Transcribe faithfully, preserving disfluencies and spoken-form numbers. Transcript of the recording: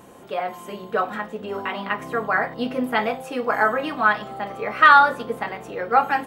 gift, so you don't have to do any extra work. You can send it to wherever you want. You can send it to your house, you can send it to your girlfriend's